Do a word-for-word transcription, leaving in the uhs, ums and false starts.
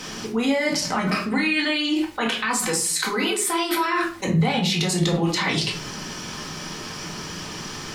Weird, like, really? Like, as the screensaver? And then she does a double take.